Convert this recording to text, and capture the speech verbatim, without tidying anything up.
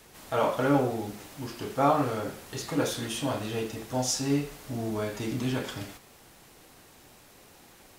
Alors, à l'heure où, où je te parle, est-ce que la solution a déjà été pensée ou a été déjà créée?